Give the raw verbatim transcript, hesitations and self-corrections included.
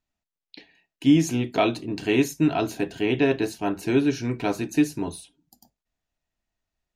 Giesel galt in Dresden als Vertreter des französischen Klassizismus.